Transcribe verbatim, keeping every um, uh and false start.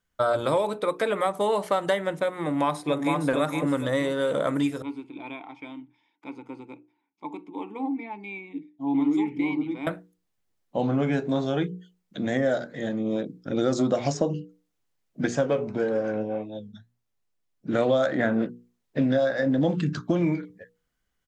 اللي هو كنت بتكلم معاه، فهو فاهم دايما، فاهم معصلجين معصلجين دماغهم ان هي امريكا غزت العراق عشان كذا كذا كذا. فكنت بقول لهم يعني هو من منظور وجهة تاني، نظري فاهم. هو من وجهة نظري إن هي يعني الغزو ده حصل بسبب آه، اللي هو يعني إن إن ممكن تكون